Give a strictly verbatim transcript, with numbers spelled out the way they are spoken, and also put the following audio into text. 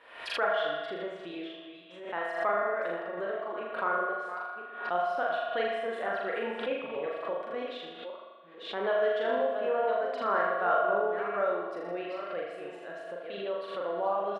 expression to his views as farmer and political economist of such places as were incapable of cultivation, and of the general feeling of the time about lonely roads and waste places as the fields for the lawless